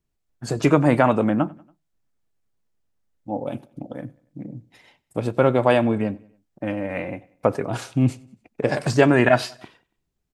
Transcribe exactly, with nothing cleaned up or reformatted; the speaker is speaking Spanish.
Ese chico es mexicano también, ¿no? Muy bueno, muy bien. Muy bien. Pues espero que os vaya muy bien, eh, Fátima. Ya me dirás.